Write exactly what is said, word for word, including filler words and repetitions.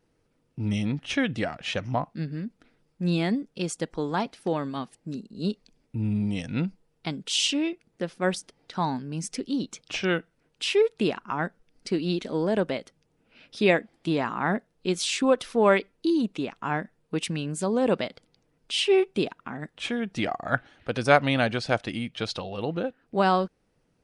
您吃点什么? Mm-hmm. 您 is the polite form of 你. 您. And 吃, the first tone, means to eat. 吃. 吃点儿, to eat a little bit. Here, 点儿 is short for 一点儿, which means a little bit. 吃点儿. 吃点儿. But does that mean I just have to eat just a little bit? Well,